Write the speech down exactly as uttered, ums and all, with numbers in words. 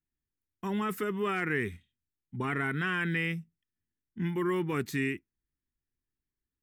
ọnwa Febụwarị gbara naanị mkpụrụ ụbọchị